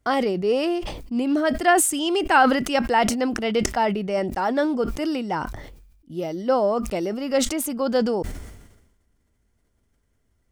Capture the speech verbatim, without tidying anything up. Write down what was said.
ಅರೆರೇ! ನಿಮ್ಹತ್ರ ಸೀಮಿತ ಆವೃತ್ತಿಯ ಪ್ಲಾಟಿನಂ ಕ್ರೆಡಿಟ್ ಕಾರ್ಡ್ ಇದೆ ಅಂತ ನಂಗ್ ಗೊತ್ತಿರ್ಲಿಲ್ಲ. ಎಲ್ಲೋ ಕೆಲವ್ರಿಗಷ್ಟೇ ಸಿಗೋದದು.